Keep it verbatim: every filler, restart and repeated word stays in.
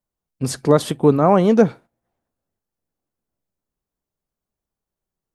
Não se classificou não ainda?